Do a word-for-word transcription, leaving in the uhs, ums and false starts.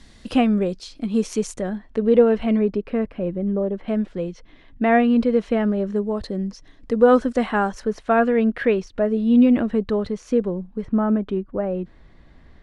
became rich, and his sister, the widow of Henry de Kirkhaven, Lord of Hemfleet, marrying into the family of the Wottons, the wealth of the house was farther increased by the union of her daughter Sybil with Marmaduke Wade.